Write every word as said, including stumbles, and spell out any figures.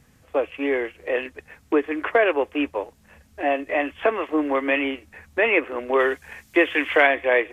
plus years, and with incredible people, and, and some of whom were many, many of whom were disenfranchised